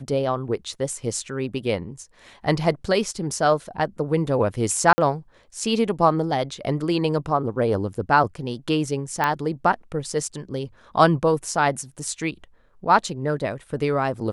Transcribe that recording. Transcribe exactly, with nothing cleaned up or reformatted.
day on which this history begins, and had placed himself at the window of his salon, seated upon the ledge and leaning upon the rail of the balcony, gazing sadly but persistently on both sides of the street, watching no doubt for the arrival of